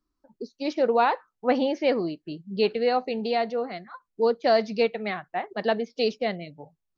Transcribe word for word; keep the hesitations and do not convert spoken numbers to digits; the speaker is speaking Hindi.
उसकी शुरुआत वहीं से हुई थी। गेटवे ऑफ इंडिया जो है ना, वो चर्च गेट में आता है, मतलब स्टेशन है वो।